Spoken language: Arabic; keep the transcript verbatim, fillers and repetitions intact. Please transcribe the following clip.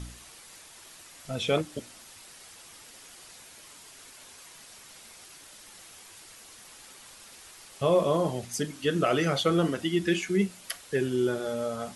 عشان اه اه هتسيب الجلد عليها عشان لما تيجي تشوي ال-